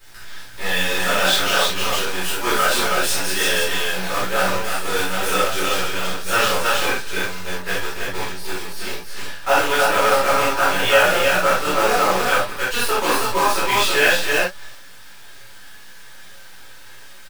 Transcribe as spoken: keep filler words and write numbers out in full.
naszym czasie możemy wpływać na decyzje organów nadzorczych, zarządczych tego instytucji. Ale druga sprawa, pamiętamy, ja, ja bardzo, bardzo czysto osobiście